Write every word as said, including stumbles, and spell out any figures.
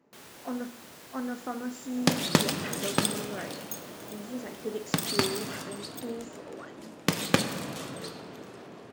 on the on the pharmacy like the wall right there's this like headache pills and two for one